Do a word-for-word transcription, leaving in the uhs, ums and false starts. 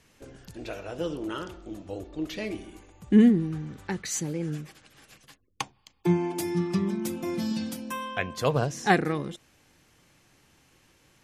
Ens agrada donar un bon consell. Mmm, excel·lent. Anxoves. Arròs.